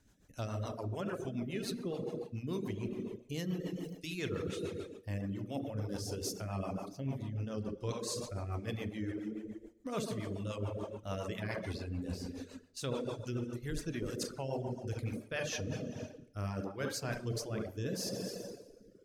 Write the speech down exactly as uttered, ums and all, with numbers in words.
uh, a wonderful musical movie in theaters, and you won't want to miss this. Uh, some of you know the books. Uh, many of you, most of you will know uh, the actors in this. So the, here's the deal. It's called The Confession. Uh, the website looks like this.